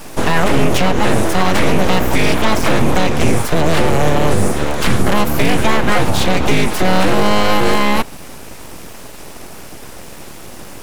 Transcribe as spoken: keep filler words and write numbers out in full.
Raffica sembra Chito, Raffica non c'è Chito.